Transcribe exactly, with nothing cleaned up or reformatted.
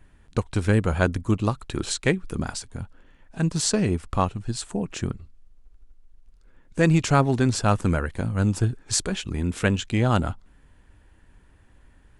Doctor Weber had the good luck to escape the massacre and to save part of his fortune. Then he travelled in South America and especially in French Guiana.